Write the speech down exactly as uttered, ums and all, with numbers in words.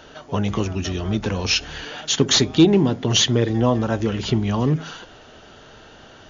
Ο Νίκος Μπουτζιομήτρος. Στο ξεκίνημα των σημερινών ραδιοαλχημιών